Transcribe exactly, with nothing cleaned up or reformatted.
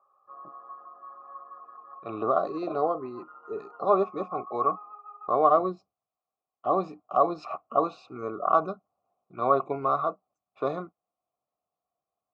اللي بقى إيه، اللي هو بي آآ آه بيف بيفهم كورة، فهو عاوز عاوز عاوز ح عاوز من القعدة إن هو يكون معاه حد فاهم،